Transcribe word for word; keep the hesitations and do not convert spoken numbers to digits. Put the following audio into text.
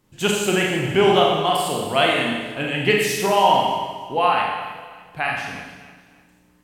just so they can build up muscle, right? And, and, and get strong. Why? Passion.